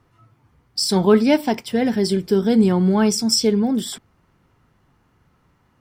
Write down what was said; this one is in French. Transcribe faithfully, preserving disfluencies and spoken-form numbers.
Son relief actuel résulterait néanmoins essentiellement du souterrain.